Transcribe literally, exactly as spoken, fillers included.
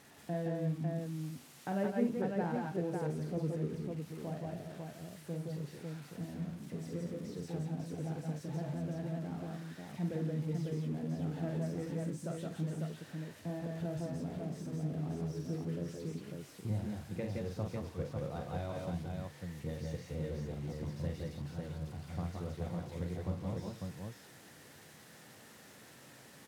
Um, um, and I think that that also is probably, probably quite a, quite a formative um, experience, just having that sort of access to her and learning about Cambodian history and her experience in such a kind of personal way, something that I was really close to. Yeah, yeah. Again, get the soft skills quick, but I, I often, I often, you know, sit here and have these conversations and try to work out what the trigger point was.